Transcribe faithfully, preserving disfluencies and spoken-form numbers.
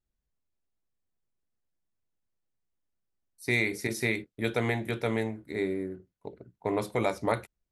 Sí, sí, sí. Yo también, yo también eh, co- conozco las máquinas